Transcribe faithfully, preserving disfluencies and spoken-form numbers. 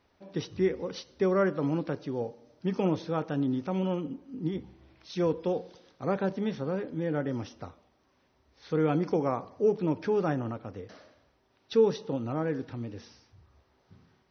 って知っておられた者たちを御子の姿に似たものにしようとあらかじめ定められました。それは御子が多くの兄弟の中で長子となられるためです。